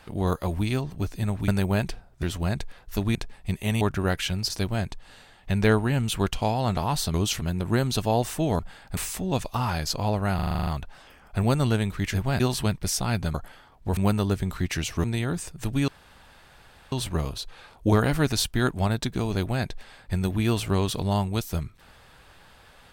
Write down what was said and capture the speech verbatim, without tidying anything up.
were a wheel within a wheel. When they went, theirs went, the wheat in any four directions they went. And their rims were tall and awesome, rose from and the rims of all four, and full of eyes all around. And when the living creatures went, the wheels went beside them, or when the living creatures roamed the earth, the wheels rose. Wherever the Spirit wanted to go, they went, and the wheels rose along with them.